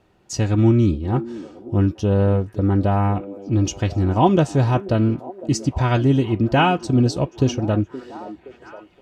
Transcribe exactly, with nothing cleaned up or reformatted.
Zeremonie, ja. Und äh, wenn man da einen entsprechenden Raum dafür hat, dann ist die Parallele eben da, zumindest optisch, und dann